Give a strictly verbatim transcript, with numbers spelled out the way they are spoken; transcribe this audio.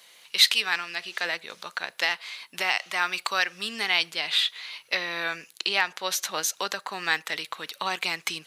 és kívánom nekik a legjobbakat, de, de, de amikor minden egyes ö, ilyen poszthoz oda kommentelik, hogy Argentin